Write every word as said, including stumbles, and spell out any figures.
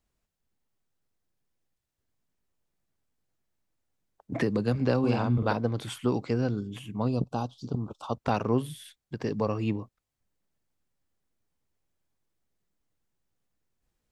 بتبقى جامدة أوي يا عم، بعد ما تسلقه كده المية بتاعته دي لما بتتحط على الرز بتبقى رهيبة.